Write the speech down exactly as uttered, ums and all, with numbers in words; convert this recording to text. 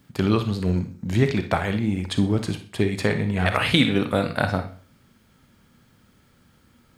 Det lyder som sådan nogle virkelig dejlige ture til, til Italien i aften. Ja, det var helt vildt, mand. Altså.